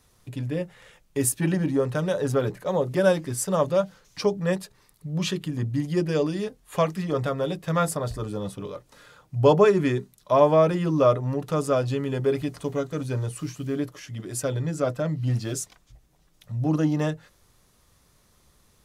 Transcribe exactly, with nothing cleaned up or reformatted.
şekilde esprili bir yöntemle ezberlettik. Ama genellikle sınavda çok net bu şekilde bilgiye dayalıyı farklı yöntemlerle temel sanatçılar üzerine soruyorlar. Baba Evi, Avare Yıllar, Murtaza, Cemile, Bereketli Topraklar üzerine Suçlu, Devlet Kuşu gibi eserlerini zaten bileceğiz. Burada yine